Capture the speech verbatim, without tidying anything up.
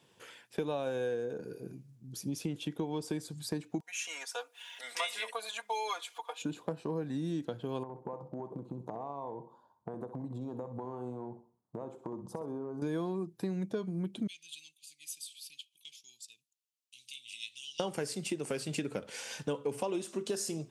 sei lá, é, me sentir que eu vou ser insuficiente pro bichinho, sabe? Entendi. Mas seja coisa de boa, tipo, cachorro, deixa o cachorro ali, cachorro lá pro lado pro outro no quintal, aí dá comidinha, dá banho, dá, tipo, sabe? Mas aí eu tenho muita, muito medo de não conseguir ser suficiente pro cachorro, sabe? Entendi. Não, não... não, faz sentido, faz sentido, cara. Não, eu falo isso porque, assim,